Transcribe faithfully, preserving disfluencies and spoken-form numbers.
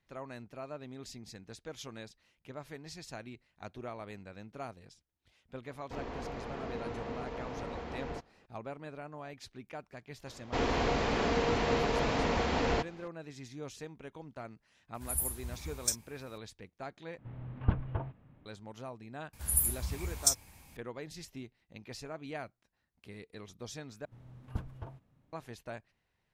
contra una entrada de mil cinc-centes persones que va fer necessari aturar la venda d'entrades. Pel que fa als actes que es van haver d'ajornar a causa del temps, Albert Medrano ha explicat que aquesta setmana va prendre una decisió sempre comptant amb la coordinació de l'empresa de l'espectacle, l'esmorzar, el dinar i la seguretat, però va insistir en que serà aviat que els dos-cents de la festa